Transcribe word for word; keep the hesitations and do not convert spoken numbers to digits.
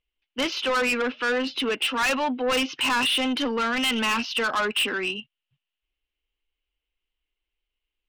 This story refers to a tribal boy's passion to learn and master archery.